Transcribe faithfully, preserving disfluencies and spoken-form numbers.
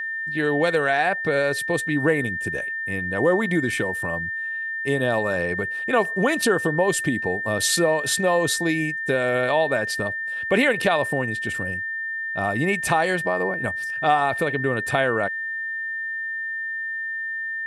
your weather app, uh, supposed to be raining today in uh, where we do the show from in L A. But, you know, winter for most people, uh, so, snow, sleet, uh, all that stuff. But here in California, it's just rain. Uh, you need tires, by the way? No. Uh, I feel like I'm doing a tire rack.